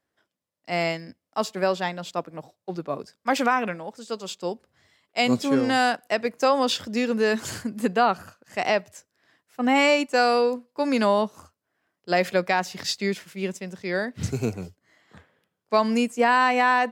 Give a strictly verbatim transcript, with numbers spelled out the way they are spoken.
En als ze er wel zijn, dan stap ik nog op de boot. Maar ze waren er nog, dus dat was top. En Wat toen uh, heb ik Thomas gedurende de dag geappt. Van, hey To, kom je nog? Live locatie gestuurd voor vierentwintig uur. Kwam niet, ja, ja,